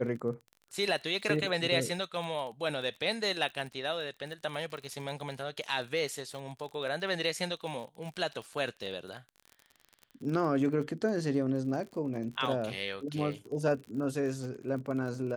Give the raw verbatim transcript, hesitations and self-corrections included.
Qué rico. Sí, la tuya creo sí, que vendría sí. siendo como, bueno, depende la cantidad o depende el tamaño, porque sí me han comentado que a veces son un poco grandes, vendría siendo como un plato fuerte, ¿verdad? No, yo creo que también sería un snack o una Ah, ok, entrada. ok. Digamos, o sea, no sé, es- la empanada es la